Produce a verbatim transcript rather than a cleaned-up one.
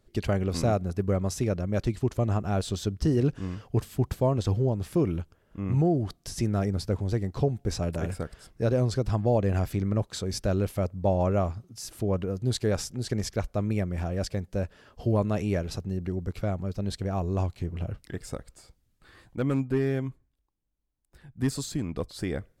Triangle of mm. Sadness, det börjar man se där. Men jag tycker fortfarande han är så subtil mm. och fortfarande så hånfull mm. mot sina inom citationstecken kompisar där. Exakt. Jag hade önskat att han var det i den här filmen också, istället för att bara få nu ska, jag, nu ska ni skratta med mig här, jag ska inte håna er så att ni blir obekväma, utan nu ska vi alla ha kul här. Exakt. Nej, men det det är så synd att se